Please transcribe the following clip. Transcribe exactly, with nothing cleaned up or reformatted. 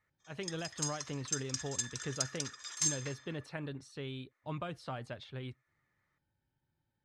I think the left and right thing is really important because I think, you know, there's been a tendency on both sides, actually,